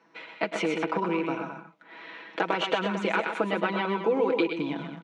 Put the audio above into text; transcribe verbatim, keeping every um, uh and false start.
erzählte Koreba. Dabei stammen sie ab von der Banyaruguru-Ethnie,